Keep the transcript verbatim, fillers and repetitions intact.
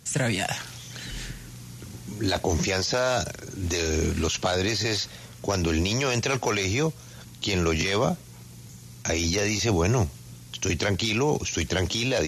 extraviada. La confianza de los padres es cuando el niño entra al colegio, quien lo lleva, ahí ya dice, bueno, estoy tranquilo, estoy tranquila.